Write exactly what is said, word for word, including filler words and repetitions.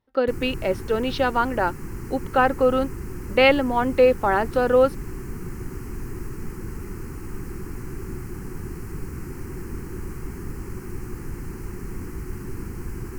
करपी ॲस्टोनिशा वांगडा, उपकार करून डेल माँटे फळांचो रोस,